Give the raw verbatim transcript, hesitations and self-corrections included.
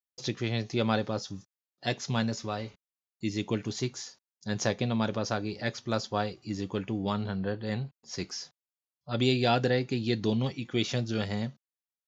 Equation थी हमारे पास x minus Y is equal to six and second हमारे पास आ गई x plus Y is equal to one hundred and six. अब ये याद रहे कि ये दोनों इक्वेशन जो हैं